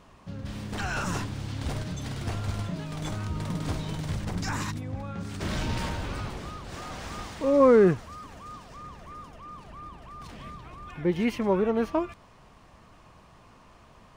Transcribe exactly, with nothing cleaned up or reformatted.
Uy. Bellísimo, ¿vieron eso?